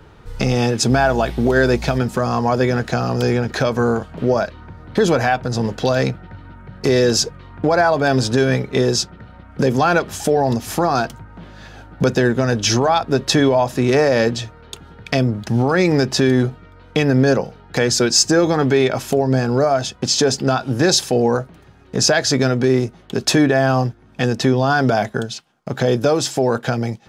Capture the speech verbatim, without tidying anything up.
And it's a matter of like, where are they coming from? Are they gonna come? Are they gonna cover what? Here's what happens on the play is what Alabama's doing is they've lined up four on the front, but they're gonna drop the two off the edge and bring the two in the middle. Okay, so it's still gonna be a four-man rush. It's just not this four. It's actually gonna be the two down and the two linebackers. Okay, those four are coming.